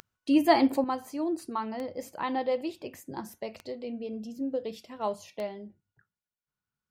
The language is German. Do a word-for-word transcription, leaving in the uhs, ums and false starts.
Dieser Informationsmangel ist einer der wichtigsten Aspekte, den wir in diesem Bericht herausstellen.